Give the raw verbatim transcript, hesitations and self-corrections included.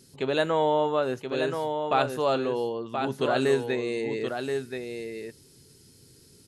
que Belanova, después que Belanova, paso después a los paso guturales, a los de, guturales de